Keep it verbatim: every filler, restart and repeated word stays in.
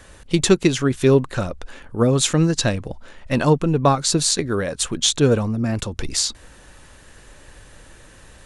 He took his refilled cup, rose from the table, and opened a box of cigarettes which stood on the mantelpiece.